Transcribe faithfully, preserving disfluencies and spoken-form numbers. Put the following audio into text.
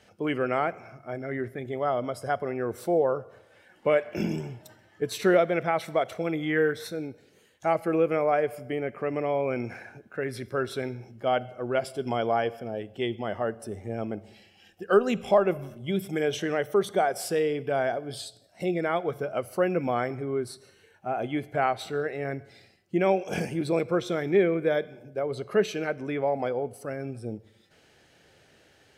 Believe it or not, I know you're thinking, wow, it must have happened when you were four, but it's true. I've been a pastor for about twenty years, and after living a life of being a criminal and crazy person, God arrested my life, and I gave my heart to Him. And the early part of youth ministry, when I first got saved, I, I was hanging out with a, a friend of mine who was uh, a youth pastor, and you know, he was the only person I knew that, that was a Christian. I had to leave all my old friends and